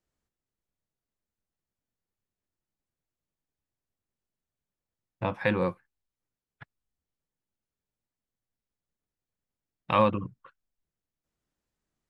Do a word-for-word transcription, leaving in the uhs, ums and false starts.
طب حلو قوي. اه دول.